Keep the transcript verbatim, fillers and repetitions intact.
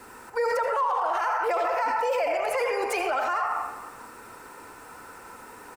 วิวจำลองเหรอคะเดี๋ยวนะคะที่เห็นนี่ไม่ใช่วิวจริงเหรอคะ